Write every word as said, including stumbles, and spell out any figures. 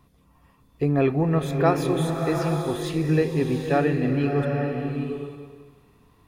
En algunos casos es imposible evitar enemigos.